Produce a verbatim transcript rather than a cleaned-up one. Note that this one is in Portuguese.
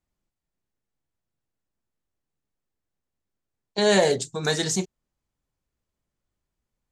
É, tipo, mas ele sempre